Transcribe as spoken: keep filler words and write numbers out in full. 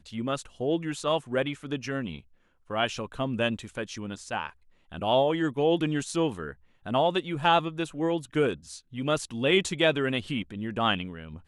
You must hold yourself ready for the journey, for I shall come then to fetch you in a sack, and all your gold and your silver, and all that you have of this world's goods, you must lay together in a heap in your dining room,